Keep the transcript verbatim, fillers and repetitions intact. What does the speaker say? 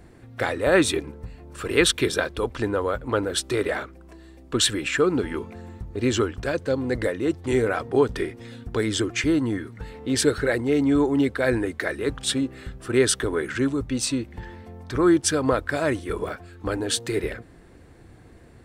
Калязин – фрески затопленного монастыря, посвященную результатам многолетней работы по изучению и сохранению уникальной коллекции фресковой живописи Троица-Макарьева монастыря.